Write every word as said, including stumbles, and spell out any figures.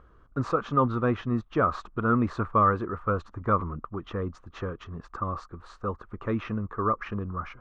and such an observation is just, but only so far as it refers to the government, which aids the Church in its task of stultification and corruption in Russia.